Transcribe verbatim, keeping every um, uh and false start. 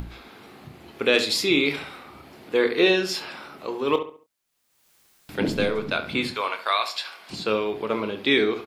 But as you see, there is a little difference there with that piece going across. So what I'm going to do